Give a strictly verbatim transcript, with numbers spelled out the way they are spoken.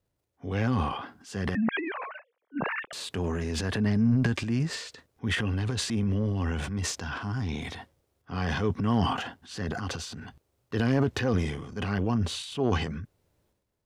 Well, said Ed, story is at an end at least. We shall never see more of Mister Hyde. I hope not, said Utterson. Did I ever tell you that I once saw him?